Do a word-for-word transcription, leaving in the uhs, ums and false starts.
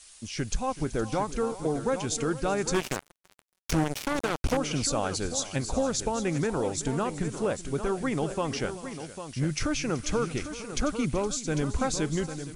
should talk with their doctor or registered dietitian to ensure their portion sizes and corresponding minerals do not conflict with their renal function. Nutrition of turkey. Turkey boasts an impressive nutrition.